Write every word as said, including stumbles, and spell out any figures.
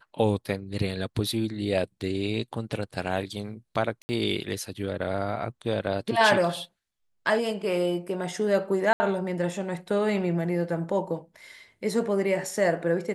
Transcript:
o tendrían la posibilidad de contratar a alguien para que les ayudara a cuidar a tus Claro, chicos. alguien que, que me ayude a cuidarlos mientras yo no estoy y mi marido tampoco. Eso podría ser, pero viste,